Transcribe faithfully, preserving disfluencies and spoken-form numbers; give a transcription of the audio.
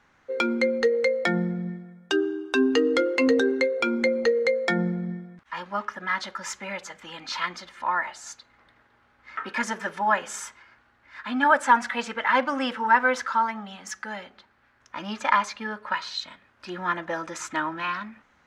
I woke the magical spirits of the enchanted forest. Because of the voice. I know it sounds crazy, but I believe whoever is calling me is good. I need to ask you a question. Do you want to build a snowman?